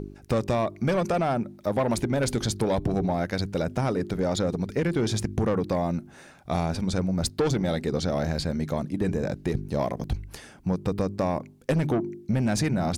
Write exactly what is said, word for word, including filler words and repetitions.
Tota, meillä on tänään varmasti menestyksestä tullaan puhumaan ja käsittelemään tähän liittyviä asioita, mutta erityisesti pureudutaan äh, semmoiseen mun mielestä tosi mielenkiintoiseen aiheeseen, mikä on identiteetti ja arvot. Mutta tota, ennen kuin mennään sinne asti,